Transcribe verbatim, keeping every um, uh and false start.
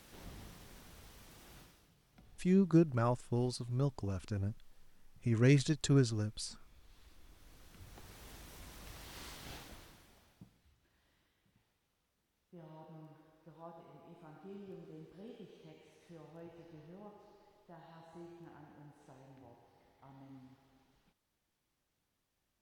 Few good mouthfuls of milk left in it. He raised it to his lips. Wir haben gerade im Evangelium den Predigtext für heute gehört. Der Herr segne an uns sein Wort. Amen.